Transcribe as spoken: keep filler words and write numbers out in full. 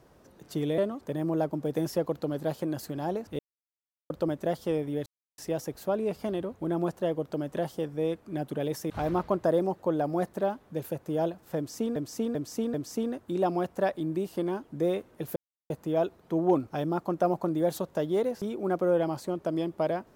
chileno. Tenemos la competencia de cortometrajes nacionales, eh, cortometraje de diversidad sexual y de género, una muestra de cortometrajes de naturaleza. Además contaremos con la muestra del Festival FemCine, FemCine, FemCine, FemCine y la muestra indígena del Festival Tubún. Además contamos con diversos talleres y una programación también para